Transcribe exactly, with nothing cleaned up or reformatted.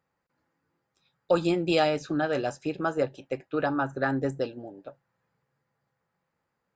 Hoy en día es una de las firmas de arquitectura más grandes del mundo.